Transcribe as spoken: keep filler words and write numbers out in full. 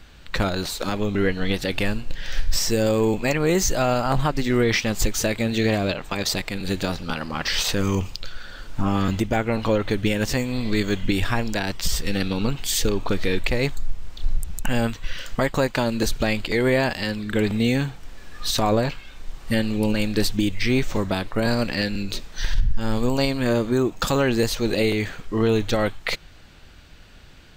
because I will be rendering it again. So anyways, uh, I'll have the duration at six seconds. You can have it at five seconds, it doesn't matter much. So uh, the background color could be anything. We would be hiding that in a moment, so click OK and right click on this blank area and go to new, solid, and we'll name this B G for background, and uh, we'll name uh, we'll color this with a really dark